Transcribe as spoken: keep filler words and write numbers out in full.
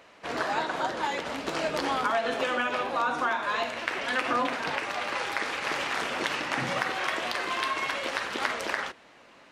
All right, let's get a round of applause for our eye earner pro.